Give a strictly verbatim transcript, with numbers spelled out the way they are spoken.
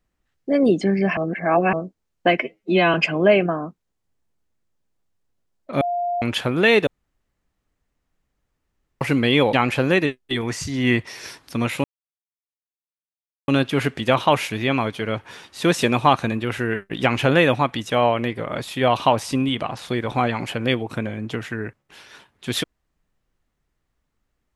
那你就是还有啥玩 like 养成类吗？养成类的倒是没有，养成类的游戏怎么说呢？就是比较耗时间嘛。我觉得休闲的话，可能就是养成类的话比较那个需要耗心力吧。所以的话，养成类我可能就是就休